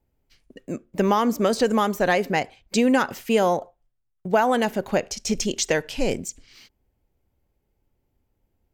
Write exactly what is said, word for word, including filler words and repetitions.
the moms, most of the moms that I've met do not feel well enough equipped to teach their kids.